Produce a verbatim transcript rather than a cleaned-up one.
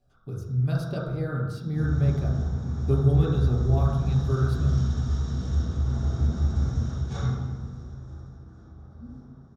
with messed up hair and smeared makeup. The woman is a walking advertisement.